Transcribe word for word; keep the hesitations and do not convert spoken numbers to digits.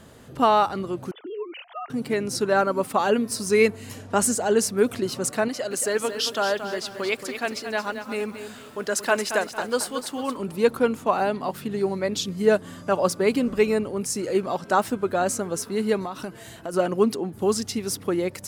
ein paar andere Kulturen kennenzulernen, aber vor allem zu sehen, was ist alles möglich, was kann ich alles selber gestalten, welche Projekte kann ich in der Hand nehmen und das kann ich dann anderswo tun und wir können vor allem auch viele junge Menschen hier nach Ostbelgien bringen und sie eben auch dafür begeistern, was wir hier machen. Also ein rundum positives Projekt.